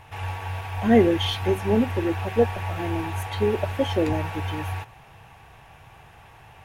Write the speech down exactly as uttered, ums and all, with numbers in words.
Irish is one of the Republic of Ireland's two official languages.